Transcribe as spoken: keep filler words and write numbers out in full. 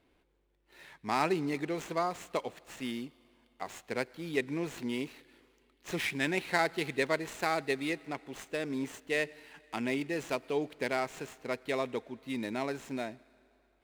Má-li někdo z vás sto ovcí a ztratí jednu z nich, což nenechá těch devadesát devět na pustém místě a nejde za tou, která se ztratila, dokud ji nenalezne?